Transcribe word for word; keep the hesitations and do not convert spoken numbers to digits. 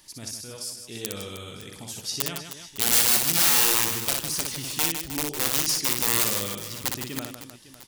Masters et euh, écran sur cierre. Et on a dit, je ne vais pas tout sacrifier pour le risque d'hypothéquer ma